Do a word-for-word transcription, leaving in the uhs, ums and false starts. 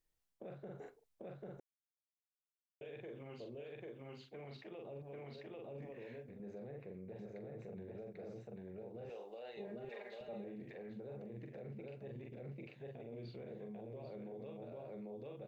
المشكلة والله المشكلة الأكبر المشكلة الأكبر والله إن زمان كان بيحصل زمان كان بيحصل كان بيحصل والله والله والله والله يعني البنات ما بتعمل كده ليه؟ بتعمل كده ليه؟ أنا مش فاهم الموضوع الموضوع الموضوع الموضوع